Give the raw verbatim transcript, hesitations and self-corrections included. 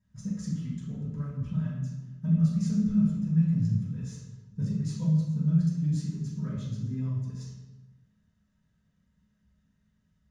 must execute what the brain planned, and it must be so perfect a mechanism for this that it responds to the most elusive inspirations of the artist.